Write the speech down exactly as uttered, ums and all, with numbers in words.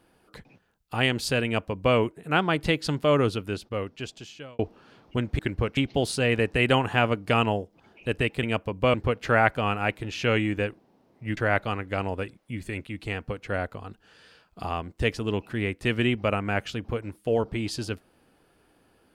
I am setting up a boat, and I might take some photos of this boat just to show when people can put. People say that they don't have a gunnel that they can up a boat and put track on. I can show you that you track on a gunnel that you think you can't put track on. Um, takes a little creativity, but I'm actually putting four pieces of